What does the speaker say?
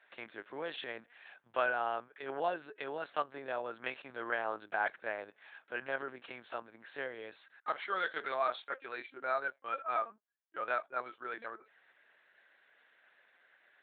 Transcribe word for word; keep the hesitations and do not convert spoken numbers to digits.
came to fruition, but um, it was it was something that was making the rounds back then, but it never became something serious. I'm sure there could have been a lot of speculation about it, but um, you know that that was really never. The